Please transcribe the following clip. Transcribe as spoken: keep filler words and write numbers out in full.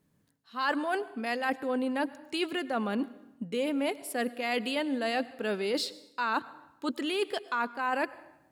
hormone मेलाटोनिनक तीव्र दमन देहमे circadian लयक प्रवेश आ पुतलीक आकारक